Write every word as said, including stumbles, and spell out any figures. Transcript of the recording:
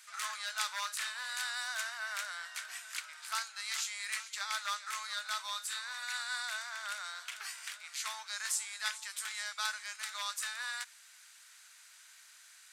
روی لباته، این خنده شیرین که الان روی لباته، این شوق رسیدن که توی برق نگاته.